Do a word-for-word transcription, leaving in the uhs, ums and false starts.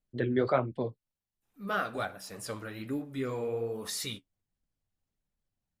del mio campo. Ma guarda, senza ombra di dubbio, sì.